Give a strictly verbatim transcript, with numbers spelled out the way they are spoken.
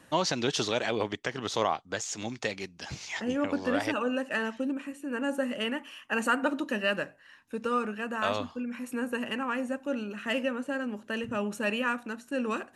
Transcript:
هو سندوتش صغير قوي، هو بيتاكل بسرعه بس ممتع جدا ايوه، يعني هو كنت لسه واحد. هقول لك انا كل ما احس ان انا زهقانه، انا ساعات باخده كغدا، فطار غدا عشاء، اه. كل ما احس ان انا زهقانه وعايزه اكل حاجه مثلا مختلفه وسريعه في نفس الوقت،